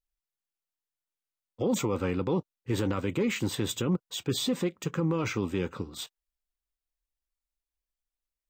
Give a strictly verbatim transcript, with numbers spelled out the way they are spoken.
Also available is a navigation system specific to commercial vehicles.